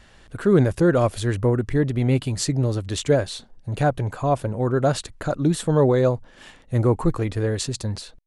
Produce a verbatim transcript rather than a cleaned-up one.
The crew in the third officer's boat appeared to be making signals of distress, and Captain Coffin ordered us to cut loose from our whale and go quickly to their assistance.